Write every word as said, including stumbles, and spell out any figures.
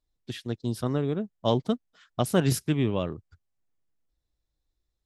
dışındaki insanlara göre altın aslında riskli bir varlık.